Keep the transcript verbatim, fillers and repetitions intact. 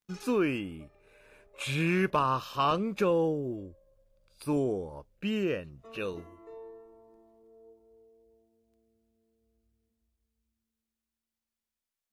醉，只把杭州作汴州。